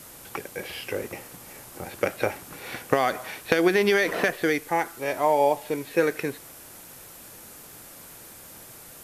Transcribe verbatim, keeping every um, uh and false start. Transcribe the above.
Get this straight. That's better. Right, so within your accessory pack there are some silicone